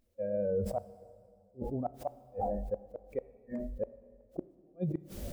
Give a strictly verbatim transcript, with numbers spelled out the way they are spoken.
eh, una fase, perché eh, come